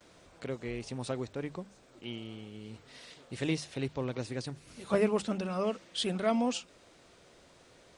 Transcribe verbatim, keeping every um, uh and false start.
Creo que hicimos algo histórico y, y feliz, feliz por la clasificación. Dijo ayer vuestro entrenador, sin Ramos